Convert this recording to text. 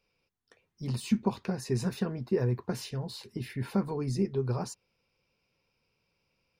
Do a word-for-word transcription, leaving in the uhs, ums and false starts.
Il supporta ses infirmités avec patience et fut favorisé de grâces.